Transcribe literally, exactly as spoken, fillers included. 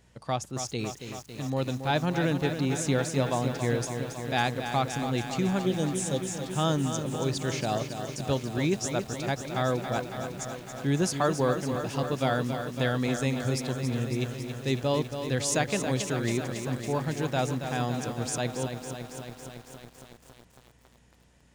across the state, and more than five hundred fifty C R C L volunteers bagged approximately two hundred six tons of oyster shell to build reefs that protect our wetlands. Through this hard work and with the help of our, their amazing coastal community, they built their second oyster reef from four hundred thousand pounds of recycled